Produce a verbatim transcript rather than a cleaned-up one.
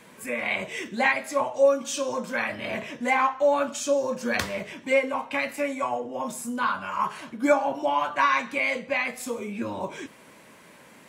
Let your own children, their own children, be locating your wombs, Nana. Your mother gave birth to you.